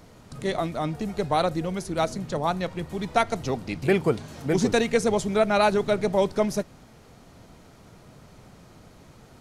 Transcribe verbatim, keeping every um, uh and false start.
के अंतिम के बारह दिनों में शिवराज सिंह चौहान ने अपनी पूरी ताकत झोंक दी थी। बिल्कुल, बिल्कुल। उसी तरीके से वसुंधरा नाराज होकर के बहुत कम